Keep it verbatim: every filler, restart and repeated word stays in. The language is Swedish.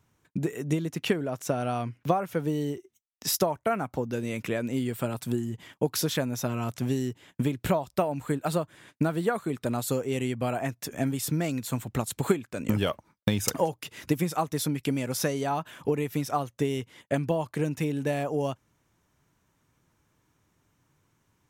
det, det är lite kul att så här, varför vi startar den här podden egentligen är ju för att vi också känner så här att vi vill prata om skylt. Alltså när vi gör skyltarna så är det ju bara ett, en viss mängd som får plats på skylten ju. Ja. Exakt. Och det finns alltid så mycket mer att säga och det finns alltid en bakgrund till det och